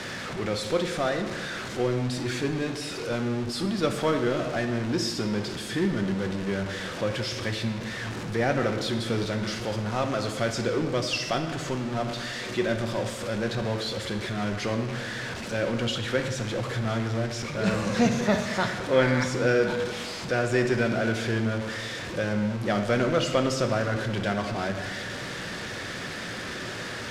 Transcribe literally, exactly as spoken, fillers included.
oder Spotify. Und ihr findet ähm, zu dieser Folge eine Liste mit Filmen, über die wir heute sprechen werden oder beziehungsweise dann gesprochen haben. Also falls ihr da irgendwas spannend gefunden habt, geht einfach auf äh, Letterboxd auf den Kanal John äh, unterstrich weg, das habe ich auch Kanal gesagt. Ähm, und äh, da seht ihr dann alle Filme. Ähm, ja, und wenn irgendwas Spannendes dabei war, könnt ihr da nochmal